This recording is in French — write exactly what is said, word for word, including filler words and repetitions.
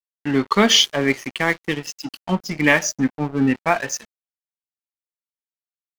Le coche avec ses caractéristiques anti-glace ne convenait pas à cette.